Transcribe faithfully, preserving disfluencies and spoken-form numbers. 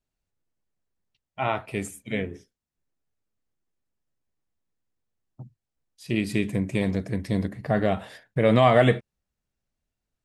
Ah, qué estrés. Sí, sí, te entiendo, te entiendo, qué caga. Pero no, hágale.